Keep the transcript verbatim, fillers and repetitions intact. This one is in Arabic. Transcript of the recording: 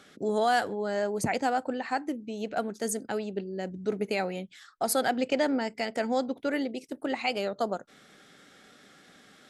وهو و- وساعتها بقى كل حد بيبقى ملتزم قوي بال- بالدور بتاعه يعني. اصلا قبل كده ما كان كان هو الدكتور اللي بيكتب كل حاجة يعتبر.